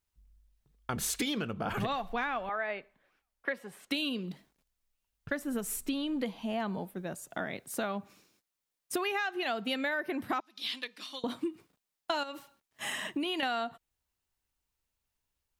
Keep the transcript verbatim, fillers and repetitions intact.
I'm steaming about it. Oh, wow. All right. Chris is steamed. Chris is a steamed ham over this. All right. So, so we have, you know, the American propaganda golem of Nina